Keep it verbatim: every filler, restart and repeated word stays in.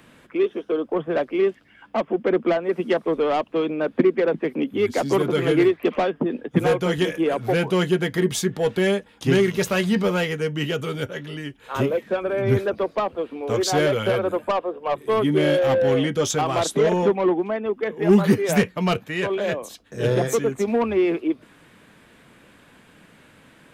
κλείσει ο ιστορικός Ηρακλής, αφού περιπλανήθηκε από, το, από την τρίτη ερασιτεχνική, κατόρθωσε να γυρίσει και πάλι στην, στην άλλη τεχνική. Από... Δεν το έχετε κρύψει ποτέ, και... μέχρι και στα γήπεδα έχετε μπει για τον Ηρακλή. Αλέξανδρε, είναι το πάθος μου. Το είναι ξέρω, Αλέξανδρε, το πάθος μου αυτό. Είναι απολύτως σεβαστό. Αμαρτία εξομολογουμένη, ούτε στη αμαρτία. Το λέω. Γι' αυτό το τιμούν οι...